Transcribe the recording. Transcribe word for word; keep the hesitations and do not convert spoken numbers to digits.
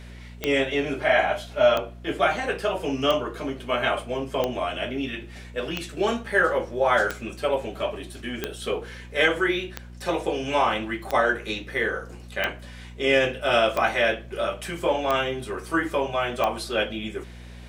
in, in the past, uh, if I had a telephone number coming to my house, one phone line, I needed at least one pair of wires from the telephone companies to do this. So every telephone line required a pair, okay? And uh, if I had uh, two phone lines or three phone lines, obviously I'd need either